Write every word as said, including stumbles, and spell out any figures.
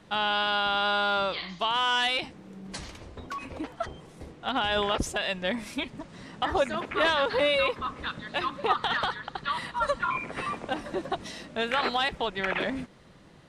Uh, yes. Bye. uh, I left set in there. Oh, so no, hey. You're so fucked up. You're so fucked up. You're so fucked up. It's not my fault you were there.